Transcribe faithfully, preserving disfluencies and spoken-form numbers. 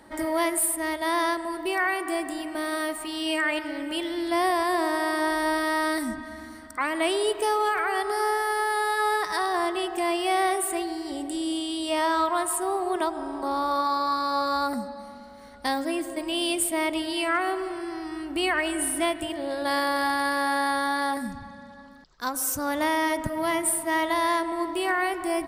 والسلام بعدد ما في علم الله عليك وعلى آلك يا سيدي يا رسول الله أغثني سريعا بعزة الله الصلاة والسلام بعدد